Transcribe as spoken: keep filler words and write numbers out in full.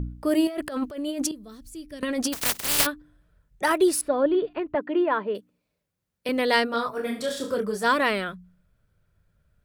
Courier कंपनीअ जी वापसी करण जी प्रक्रिया ॾाढी सवली ऐं तकिड़ी आहे। इन लाइ मां उन्हनि जो शुक्रगुज़ार आहियां।